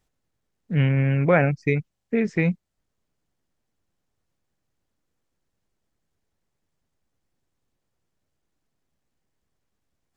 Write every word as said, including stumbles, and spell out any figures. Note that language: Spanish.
Mm, bueno, sí, sí, sí.